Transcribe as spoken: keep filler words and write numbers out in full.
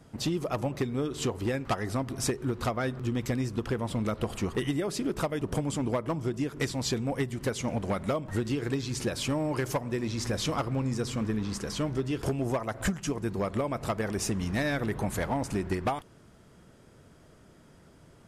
Avant qu'elle ne survienne, par exemple, c'est le travail du mécanisme de prévention de la torture. Et il y a aussi le travail de promotion des droits de l'homme, veut dire essentiellement éducation aux droits de l'homme, veut dire législation, réforme des législations, harmonisation des législations, veut dire promouvoir la culture des droits de l'homme à travers les séminaires, les conférences, les débats.